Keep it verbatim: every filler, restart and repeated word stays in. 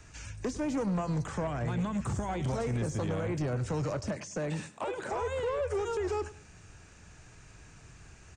This made your mum cry. My mum cried watching this video. Played this on the radio and Phil got a text saying, I'm crying watching that.